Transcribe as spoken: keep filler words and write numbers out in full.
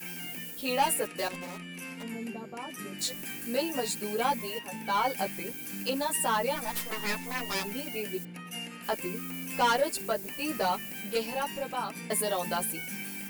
ਖੇੜਾ ਸੱਤਿਆਵਾਂ, ਅਹਿਮਦਾਬਾਦ ਵਿੱਚ ਮਿਲ ਮਜ਼ਦੂਰਾਂ ਦੀ ਹੜਤਾਲ ਅਤੇ ਇਨ੍ਹਾਂ ਸਾਰਿਆਂ ਮੰਦੀ ਦੇ ਵਿੱਚ ਅਤੇ ਕਾਰਜ ਪੱਧਤੀ ਦਾ ਗਹਿਰਾ ਪ੍ਰਭਾਵ ਨਜ਼ਰ ਆਉਂਦਾ ਸੀ।